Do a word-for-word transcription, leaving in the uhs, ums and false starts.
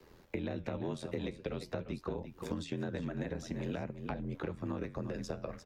El altavoz electrostático funciona de manera similar al micrófono de condensador.